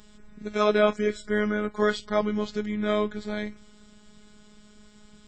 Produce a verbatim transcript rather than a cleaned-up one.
The Philadelphia experiment, of course, probably most of you know, because I